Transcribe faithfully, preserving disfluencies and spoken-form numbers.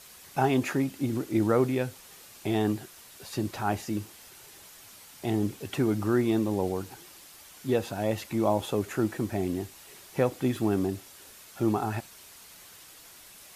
I entreat Erodia and Syntyche, and to agree in the Lord. Yes, I ask you also, true companion, help these women whom I